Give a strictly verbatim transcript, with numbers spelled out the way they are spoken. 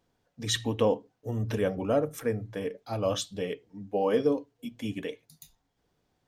Disputó un triangular frente a los de Boedo y Tigre.